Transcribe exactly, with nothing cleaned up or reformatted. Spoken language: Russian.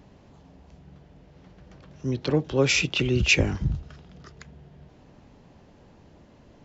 метро площадь ильича